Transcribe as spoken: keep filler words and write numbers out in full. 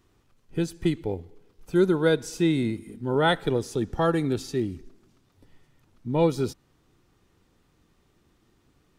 his people through the Red Sea, miraculously parting the sea. Moses